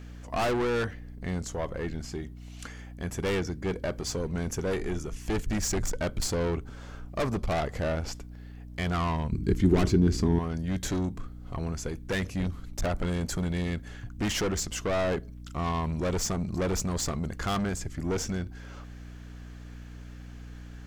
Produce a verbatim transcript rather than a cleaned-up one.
for eyewear and Suave Agency. And today is a good episode, man. Today is the fifty-sixth episode of the podcast. And um, if you're watching this on YouTube, I want to say thank you, tapping in, tuning in. Be sure to subscribe. Um, let us some, let us know something in the comments if you're listening.